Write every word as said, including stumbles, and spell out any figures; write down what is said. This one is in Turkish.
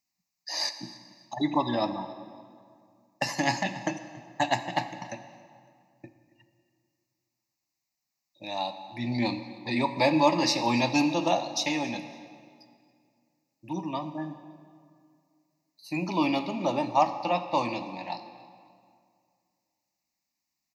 Ayıp oluyor ama. Ya bilmiyorum. E, Yok ben bu arada şey oynadığımda da şey oynadım. Dur lan ben single oynadım da ben Hard Rock da oynadım herhalde.